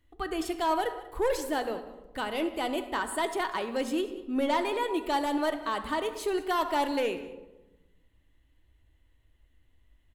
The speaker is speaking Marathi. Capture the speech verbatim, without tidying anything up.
उपदेशकावर खुश झालो, कारण त्याने तासाच्या ऐवजी मिळालेल्या निकालांवर आधारित शुल्क आकारले.